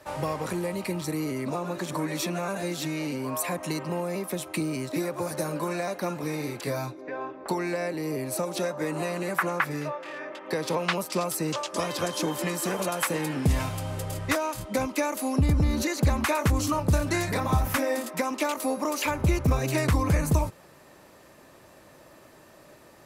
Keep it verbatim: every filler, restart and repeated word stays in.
بابا خلاني كنجري، ماما كتقولي شنو غيجي، مسحات لي دموعي فاش بكيت، هي بوحدها نقولها كنبغيك يا كل ليل، صوتها بينيني في لافي، كتغمض طلاسيت بغات غتشوفني سيغ لا سين يا كاع مكارفوني منين جيت، كاع مكارفو شنو نقدر ندير، كاع عارفين كاع مكارفو برو شحال بكيت معاك كيقول غير ستوب.